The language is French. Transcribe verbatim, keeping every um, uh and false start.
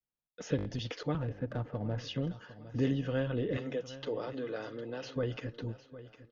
Cette victoire et cette information délivrèrent les Ngati Toa de la menace Waikato.